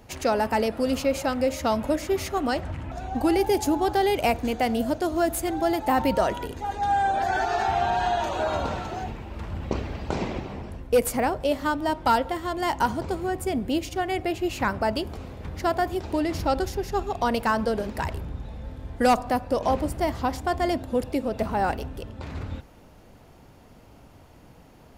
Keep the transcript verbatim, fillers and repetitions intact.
চলাকালে পুলিশের সঙ্গে সংঘর্ষের সময় গুলিতে যুবদলের এক নেতা নিহত হয়েছেন বলে দাবি দলটি। এছাড়াও এ হামলা পাল্টা হামলায় আহত হয়েছেন বিশ জনের বেশি সাংবাদিক, শতাধিক পুলিশ সদস্য সহ অনেক আন্দোলনকারী। রক্তাক্ত অবস্থায় হাসপাতালে ভর্তি হতে হয় অনেককে।